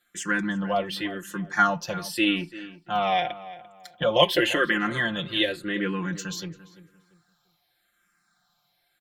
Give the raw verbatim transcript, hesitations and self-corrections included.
Redmond, the wide receiver from Powell, Tennessee. Uh, you know, long story short, man, I'm hearing that he has maybe a little interest in